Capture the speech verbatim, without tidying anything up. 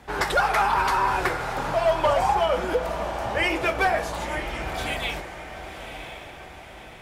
Come on! Oh my son! He's the best!